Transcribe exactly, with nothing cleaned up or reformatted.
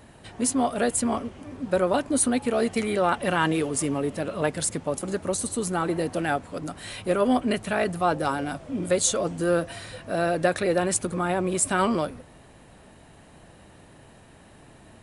Mi smo, recimo, verovatno su neki roditelji ranije uzimali te lekarske potvrde, prosto su znali da je to neophodno. Jer ovo ne traje dva dana. Već od dakle, jedanaestog maja mi stalno